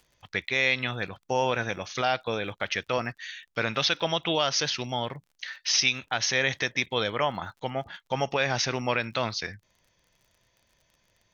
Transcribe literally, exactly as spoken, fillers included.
pequeños, de los pobres, de los flacos, de los cachetones. Pero entonces, ¿cómo tú haces humor sin hacer este tipo de bromas? ¿Cómo, cómo puedes hacer humor entonces?